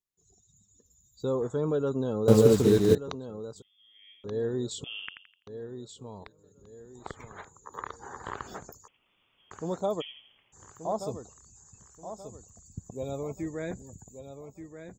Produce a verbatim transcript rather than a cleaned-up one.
So if anybody doesn't know, that's what it is. Doesn't know, that's very small, very small, very small. And we're covered. Awesome. Awesome. You got another one too, Ray? You got another one too, Ray?